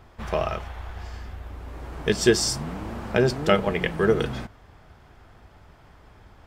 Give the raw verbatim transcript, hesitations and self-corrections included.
five. It's just, I just don't want to get rid of it.